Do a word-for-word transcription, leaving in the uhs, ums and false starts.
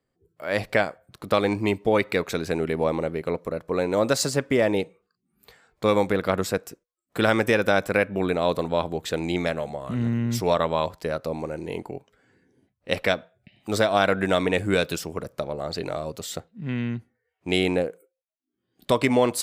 ehkä, kun tämä oli nyt niin poikkeuksellisen ylivoimainen viikonloppu Red Bullille, niin on tässä se pieni toivonpilkahdus, että kyllähän me tiedetään, että Red Bullin auton vahvuuksia on nimenomaan mm. suora vauhti ja tuommoinen niin kuin, ehkä no se aerodynaaminen hyötysuhde tavallaan siinä autossa. Mm. Niin toki Monza